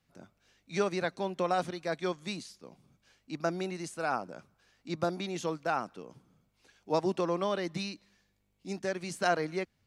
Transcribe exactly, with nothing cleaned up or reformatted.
Io vi racconto l'Africa che ho visto, i bambini di strada, i bambini soldato. Ho avuto l'onore di intervistare gli